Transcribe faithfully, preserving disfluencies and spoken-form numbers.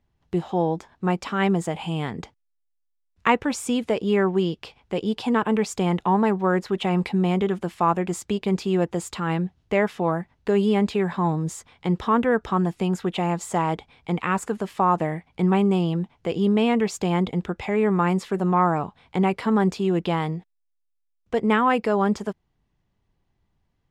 Behold, my time is at hand. I perceive that ye are weak, that ye cannot understand all my words which I am commanded of the Father to speak unto you at this time. Therefore, go ye unto your homes, and ponder upon the things which I have said, and ask of the Father, in my name, that ye may understand and prepare your minds for the morrow, and I come unto you again. But now I go unto the